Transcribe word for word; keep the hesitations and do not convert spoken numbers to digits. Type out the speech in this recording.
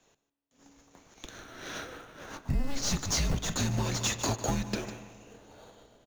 мультик девочка и мальчик какой-то.